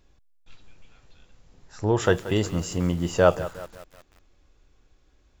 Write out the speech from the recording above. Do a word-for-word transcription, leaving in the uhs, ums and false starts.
слушать песни семидесятых